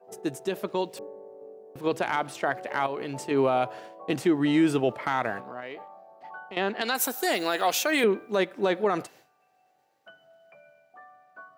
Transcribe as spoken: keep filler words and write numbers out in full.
that's difficult to, difficult to abstract out into uh, into a reusable pattern, right? And and that's the thing. Like I'll show you like like what I'm.